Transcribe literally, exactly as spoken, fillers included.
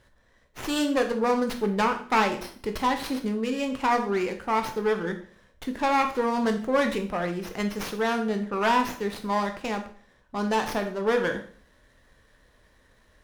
Seeing that the Romans would not fight, detached his Numidian cavalry across the river to cut off the Roman foraging parties and to surround and harass their smaller camp on that side of the river.